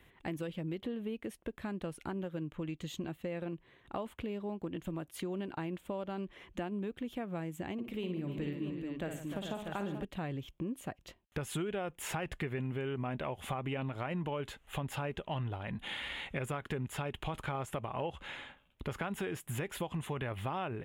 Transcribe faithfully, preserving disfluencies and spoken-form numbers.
Ein solcher Mittelweg ist bekannt aus anderen politischen Affären. Aufklärung und Informationen einfordern, dann möglicherweise ein Gremium bilden. Das verschafft allen Beteiligten Zeit. Dass Söder Zeit gewinnen will, meint auch Fabian Reinbold von Zeit Online. Er sagt im Zeit-Podcast aber auch, das Ganze ist sechs Wochen vor der Wahl.